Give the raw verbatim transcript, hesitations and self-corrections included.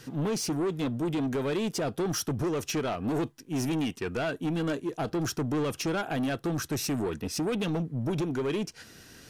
Мы сегодня будем говорить о том, что было вчера. Ну вот, извините, да, именно о том, что было вчера, а не о том, что сегодня. Сегодня мы будем говорить